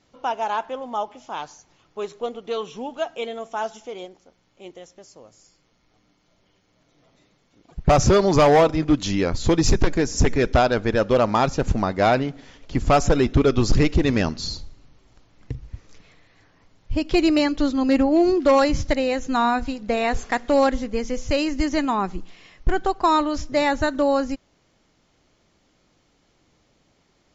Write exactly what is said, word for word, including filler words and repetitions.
pagará pelo mal que faz, pois quando Deus julga, ele não faz diferença entre as pessoas. Passamos à ordem do dia. Solicita a secretária, a vereadora Márcia Fumagalli, que faça a leitura dos requerimentos. Requerimentos número um, dois, três, nove, dez, quatorze, dezesseis, dezenove. Protocolos dez a doze.